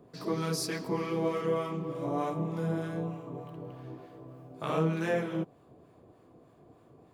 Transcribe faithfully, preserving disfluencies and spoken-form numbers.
Secula seculorum. Amen. Alleluia.